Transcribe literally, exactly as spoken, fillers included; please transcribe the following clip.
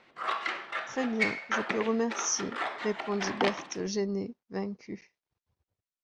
Très bien, je te remercie, répondit Berthe gênée, vaincue.